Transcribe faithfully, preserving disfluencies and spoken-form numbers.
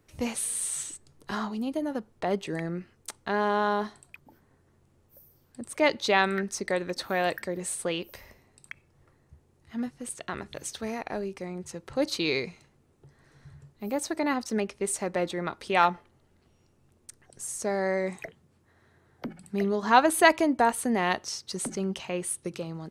This... Oh, we need another bedroom. Uh, let's get Gem to go to the toilet, go to sleep. Amethyst, Amethyst, where are we going to put you? I guess we're going to have to make this her bedroom up here. So, I mean, we'll have a second bassinet just in case the game wants